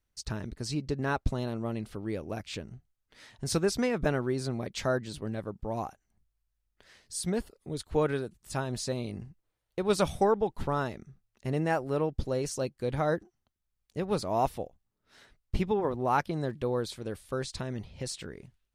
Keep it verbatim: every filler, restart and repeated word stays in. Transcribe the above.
time because he did not plan on running for re-election. And so this may have been a reason why charges were never brought. Smith was quoted at the time saying, "It was a horrible crime, and in that little place like Goodhart, it was awful. People were locking their doors for their first time in history.